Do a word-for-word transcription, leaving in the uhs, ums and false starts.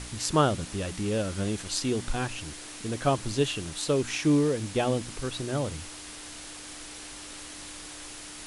He smiled at the idea of any facile passion in the composition of so sure and gallant a personality.